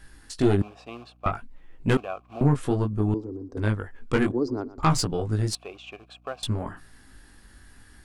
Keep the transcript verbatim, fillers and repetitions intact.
stood in the same spot, no doubt more full of bewilderment than ever, but it was not possible that his face should express more.